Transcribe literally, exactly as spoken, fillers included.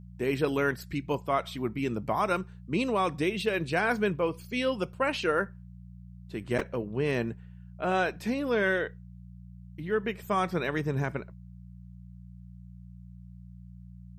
Deja learns people thought she would be in the bottom. Meanwhile, Deja and Jasmine both feel the pressure to get a win. Uh, Taylor, your big thoughts on everything that happened?